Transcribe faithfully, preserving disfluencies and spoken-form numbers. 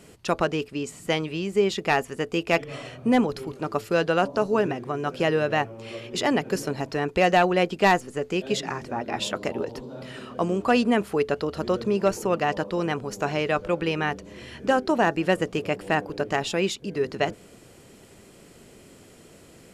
Csapadékvíz, szennyvíz és gázvezetékek nem ott futnak a föld alatt, ahol meg vannak jelölve, és ennek köszönhetően például egy gázvezeték is átvágásra került. A munka így nem folytatódhatott, míg a szolgáltató nem hozta helyre a problémát, de a további vezetékek felkutatása is időt vett.